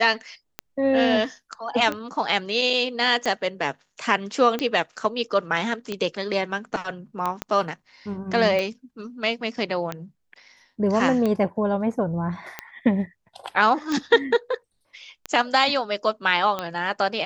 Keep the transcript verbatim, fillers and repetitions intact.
จังเเอออของแอมของแอมนี่น่าจะเป็นแบบทันช่วงที่แบบเขามีกฎหมายห้ามตีเด็กนักเรียนมั้งตอนมอต้นอ่ะอืก็เลยมไม่ไม่เคยโดนหรือว่าค่ะมันมีแต่ครูเราไม่สนวะ เอ้า จำได้อยู่มีกฎหมายออกเลยนะตอนที่